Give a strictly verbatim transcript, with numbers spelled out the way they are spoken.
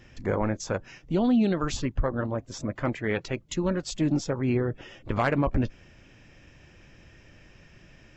ago, and it's uh, the only university program like this in the country. I take two hundred students every year, divide them up into